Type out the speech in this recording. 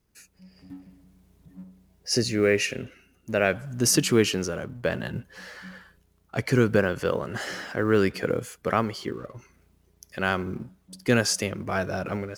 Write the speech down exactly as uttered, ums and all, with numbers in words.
situation that I've the situations that I've been in. I could have been a villain. I really could have, but I'm a hero. And I'm gonna stand by that. I'm gonna